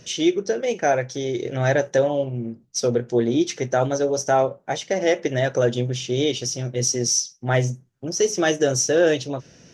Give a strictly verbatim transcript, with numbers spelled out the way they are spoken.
Antigo também, cara, que não era tão sobre política e tal, mas eu gostava, acho que é rap, né? Claudinho Buchecha, assim, esses mais, não sei se mais dançante, uma